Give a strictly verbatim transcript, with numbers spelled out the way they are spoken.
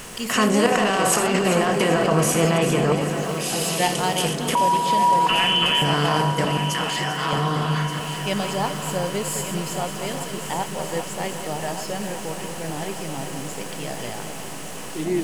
感じだからそういう風になってるのかもしれないけど、結局なーって思っちゃうんだよな。केमजाक service new south Wales की app और website द्वारा स्वयं रिपोर्टिंग प्रणाली के माध्यम से किया गया।